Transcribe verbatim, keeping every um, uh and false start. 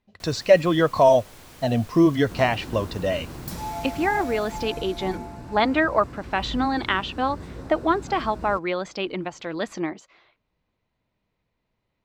to schedule your call and improve your cash flow today. If you're a real estate agent, lender, or professional in Asheville that wants to help our real estate investor listeners,